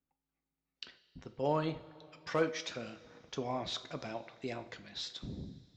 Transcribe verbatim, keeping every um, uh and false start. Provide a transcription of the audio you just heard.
The boy approached her to ask about the alchemist.